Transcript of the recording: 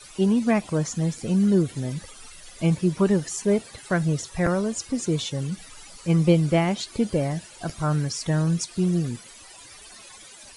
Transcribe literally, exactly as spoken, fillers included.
any recklessness in movement, and he would have slipped from his perilous position and been dashed to death upon the stones beneath.